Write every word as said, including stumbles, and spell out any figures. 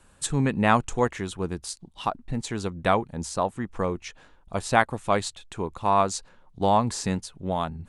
whom it now tortures with its hot pincers of doubt and self-reproach, are sacrificed to a cause long since won.